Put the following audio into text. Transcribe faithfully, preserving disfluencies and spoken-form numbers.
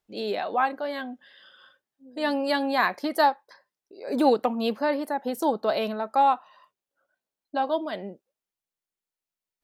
ดีอะว่านก็ยังยังยังอยากที่จะอยู่ตรงนี้เพื่อที่จะพิสูจน์ตัวเองแล้วก็แล้วก็เหมือน